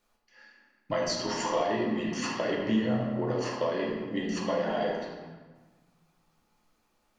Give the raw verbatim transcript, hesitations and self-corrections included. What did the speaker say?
Meinst du frei wie in Freibier oder frei wie in Freiheit?